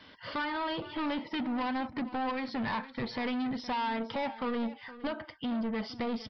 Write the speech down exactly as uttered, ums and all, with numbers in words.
Finally he lifted one of the boards and after setting it aside carefully looked into the space